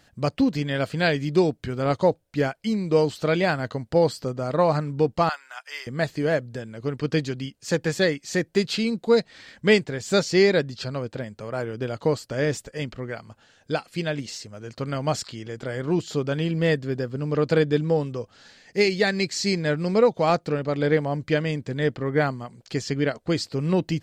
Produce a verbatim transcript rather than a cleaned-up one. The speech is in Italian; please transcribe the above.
battuti nella finale di doppio dalla coppia indo-australiana composta da Rohan Bopanna e Matthew Ebden con il punteggio di sette sei sette cinque, mentre stasera alle diciannove e trenta orario della costa est è in programma la finalissima del torneo maschile tra il russo Daniil Medvedev, numero tre del mondo, e Jannik Sinner, numero quattro. Ne parleremo ampiamente nel programma che seguirà questo notiziario